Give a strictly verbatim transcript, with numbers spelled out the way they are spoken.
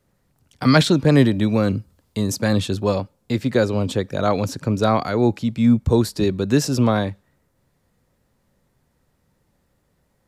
I'm actually planning to do one in Spanish as well. If you guys want to check that out once it comes out, I will keep you posted. But this is my